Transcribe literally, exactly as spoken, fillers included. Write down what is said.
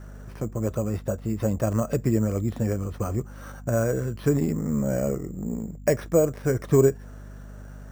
Powiatowej Stacji Sanitarno-Epidemiologicznej we Wrocławiu, czyli ekspert, który